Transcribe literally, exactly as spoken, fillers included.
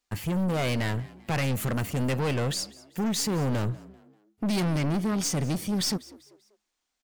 Información de AENA. Para información de vuelos, pulse uno. Bienvenido al servicio sub.